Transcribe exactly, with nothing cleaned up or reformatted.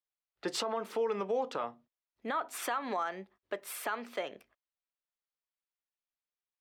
Did someone fall in the water? Not someone, but something.